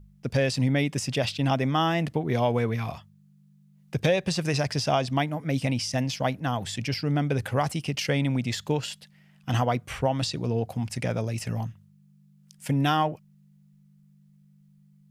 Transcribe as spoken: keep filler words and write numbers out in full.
the person who made the suggestion had in mind, but we are where we are. The purpose of this exercise might not make any sense right now, so just remember the Karate Kid training we discussed and how I promise it will all come together later on. For now,